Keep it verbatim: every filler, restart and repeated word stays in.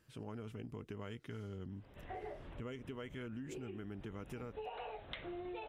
som Rønne også var inde på, det var ikke, øh, det var ikke, det var ikke lysende, men det var det, der